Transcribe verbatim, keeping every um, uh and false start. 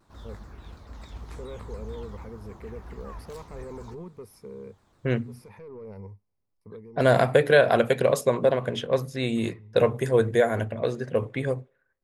فراخ وارانب وحاجات زي كده بتبقى بصراحه هي مجهود بس. مم. بس حلوه يعني، بتبقى انا جميله. على فكره على فكره اصلا بقى انا ما كانش قصدي تربيها وتبيعها، انا كان قصدي تربيها